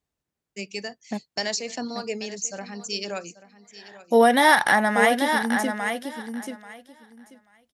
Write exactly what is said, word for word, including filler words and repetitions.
زي كده، فأنا شايفة إن هو جميل الصراحة، أنتِ إيه رأيِك؟ هو أنا أنا هو معاكِ أنا في اللي أنتِ أنا معاكِ في اللي أنتِ